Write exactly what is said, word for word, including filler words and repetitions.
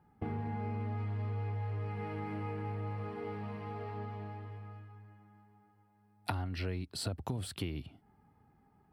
Andrzej Sapkowski.